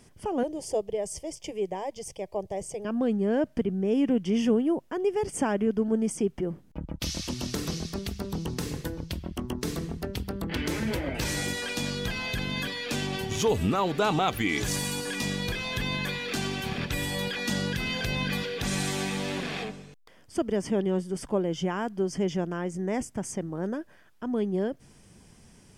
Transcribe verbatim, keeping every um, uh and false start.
falando sobre as festividades que acontecem amanhã, primeiro de junho, aniversário do município. Jornal da Amáveis. Sobre as reuniões dos colegiados regionais nesta semana, amanhã